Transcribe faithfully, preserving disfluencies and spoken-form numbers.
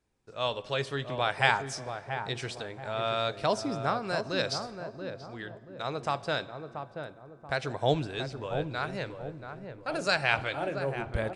Oh, the place where you can, oh, buy, hats. You can buy hats. Interesting. Uh, Kelsey's uh, not on that list. Not on that list. Weird. Not on the top ten. Not on the top ten. Patrick Mahomes is, Patrick but Mahomes not him. Not him. How does that happen? I didn't know who Patrick